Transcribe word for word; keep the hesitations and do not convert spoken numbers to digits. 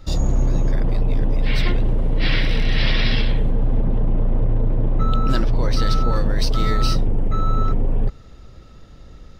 really crappy on the R P Ms, but... And then of course there's four of our skiers.